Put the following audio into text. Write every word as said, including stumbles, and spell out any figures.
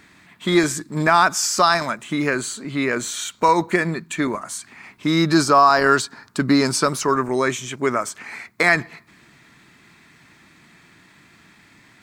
He is not silent. He has, he has spoken to us. He desires to be in some sort of relationship with us. And